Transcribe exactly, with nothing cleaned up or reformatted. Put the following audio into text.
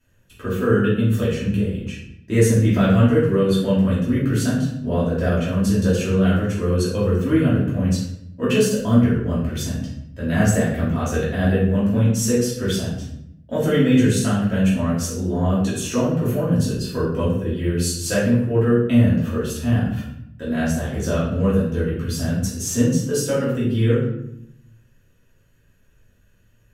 Preferred inflation gauge. The S and P five hundred rose one point three percent, while the Dow Jones Industrial Average rose over three hundred points, or just under one percent. The NASDAQ Composite added one point six percent. All three major stock benchmarks logged strong performances for both the year's second quarter and first half. The NASDAQ is up more than thirty percent since the start of the year,